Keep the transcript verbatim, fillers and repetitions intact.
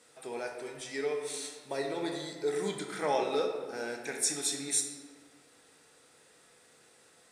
ho letto in giro, ma il nome di Ruud Krol, eh, terzino sinistro